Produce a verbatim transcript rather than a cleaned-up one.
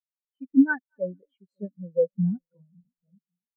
She could not say that she certainly was not going with him.